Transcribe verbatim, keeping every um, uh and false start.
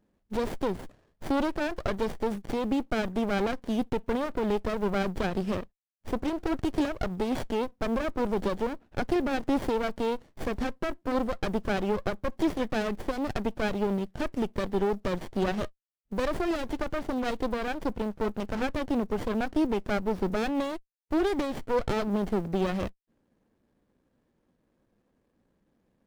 Justice Suryakant और justice J B Pardiwala की टिप्पणियों को लेकर विवाद जारी है। सुप्रीम कोर्ट के खिलाफ अब देश के पंद्रह पूर्व जजों, अखिल भारतीय सेवा के सतहत्तर पूर्व अधिकारियों और पच्चीस रिटायर्ड सैन्य अधिकारियों ने खत लिखकर विरोध दर्ज किया है। दरअसल याचिका पर सुनवाई के दौरान सुप्रीम कोर्ट ने कहा था कि नुपुर शर्मा की बेकाबू जुबान ने पूरे देश को आग में झोंक दिया है।